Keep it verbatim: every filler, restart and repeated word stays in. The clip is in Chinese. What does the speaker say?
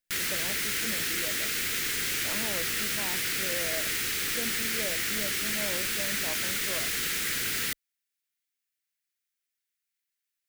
本来是去年毕业的，然后我计划是先毕业，毕业之后先找工作。